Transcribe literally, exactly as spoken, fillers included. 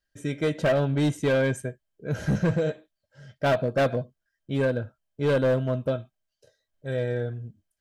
Sí que echaba un vicio ese. Capo, capo. Ídolo. Ídolo de un montón. Eh,